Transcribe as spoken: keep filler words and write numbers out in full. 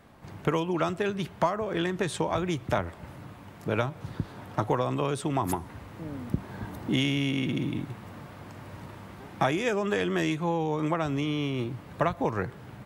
Pero durante el disparo él empezó a gritar, ¿verdad? Acordando de su mamá. Mm. Y ahí es donde él me dijo en guaraní para correr.